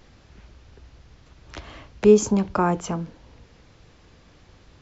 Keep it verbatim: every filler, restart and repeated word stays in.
песня катя